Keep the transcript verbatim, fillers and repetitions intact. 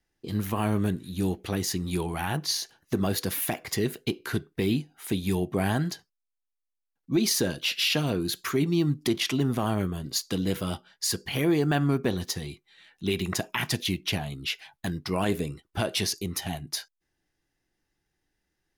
environment you're placing your ads, the most effective it could be for your brand. Research shows premium digital environments deliver superior memorability, leading to attitude change and driving purchase intent.